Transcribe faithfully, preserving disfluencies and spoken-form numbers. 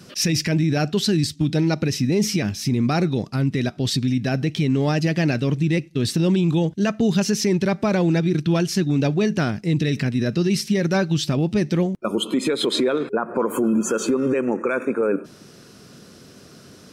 Seis candidatos se disputan la presidencia. Sin embargo, ante la posibilidad de que no haya ganador directo este domingo, la puja se centra para una virtual segunda vuelta entre el candidato de izquierda, Gustavo Petro, la justicia social, la profundización democrática del